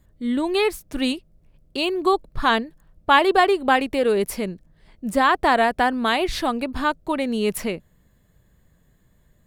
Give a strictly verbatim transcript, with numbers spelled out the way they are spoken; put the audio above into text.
লুংয়ের স্ত্রী Ngoc fun পারিবারিক বাড়িতে রয়েছেন, যা তারা তার মায়ের সঙ্গে ভাগ করে নিয়েছে।